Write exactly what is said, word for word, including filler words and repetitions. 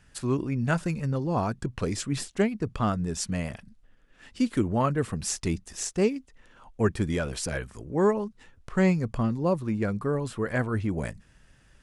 absolutely nothing in the law to place restraint upon this man. He could wander from state to state or to the other side of the world, preying upon lovely young girls wherever he went.